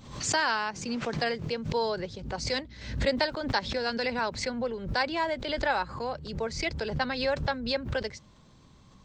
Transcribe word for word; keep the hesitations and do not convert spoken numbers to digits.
sin importar el tiempo de gestación frente al contagio, dándoles la opción voluntaria de teletrabajo y, por cierto, les da mayor también protección